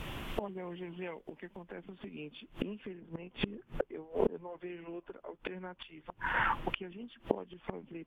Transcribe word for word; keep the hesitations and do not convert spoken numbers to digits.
Olha, Gesiel, o que acontece é o seguinte, infelizmente eu, eu não vejo outra alternativa. O que a gente pode fazer